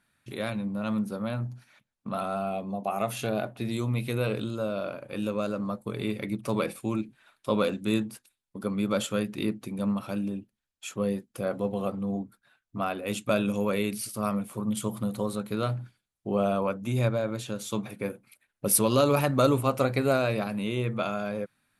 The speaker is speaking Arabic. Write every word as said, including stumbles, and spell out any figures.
يعني ان انا من زمان ما ما بعرفش ابتدي يومي كده الا الا بقى لما اكل ايه، اجيب طبق الفول، طبق البيض، وجنبيه بقى شويه ايه بتنجان مخلل، شويه آه، بابا غنوج، مع العيش بقى اللي هو ايه لسه طالع من الفرن سخن طازه كده، ووديها بقى يا باشا الصبح كده. بس والله الواحد بقى له فتره كده يعني ايه بقى